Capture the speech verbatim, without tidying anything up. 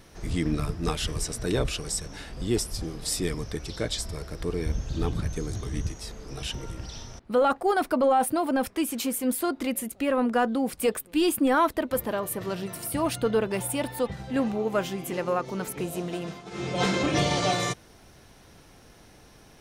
гимна нашего состоявшегося есть все вот эти качества, которые нам хотелось бы видеть в нашем гимне. Волоконовка была основана в тысяча семьсот тридцать первом году. В текст песни автор постарался вложить все, что дорого сердцу любого жителя Волоконовской земли.